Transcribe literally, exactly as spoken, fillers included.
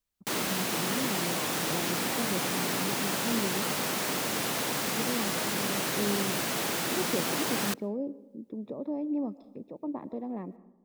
Ừm, cái kiểu cũng từ từ chối, từng chỗ thôi ấy, nhưng mà cái chỗ con bạn tôi đang làm